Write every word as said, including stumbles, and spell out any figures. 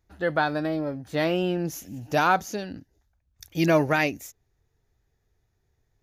by the name of James Dobson, you know, writes,